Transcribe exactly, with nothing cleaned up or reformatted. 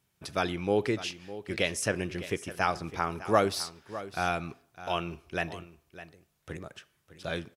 to value mortgage, you're getting seven hundred fifty thousand pounds gross um, on lending, pretty much. So